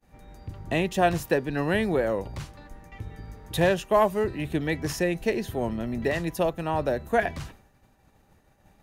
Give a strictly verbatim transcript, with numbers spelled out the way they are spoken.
ain't trying to step in the ring with Errol. Terrence Crawford, you can make the same case for him. I mean, Danny talking all that crap.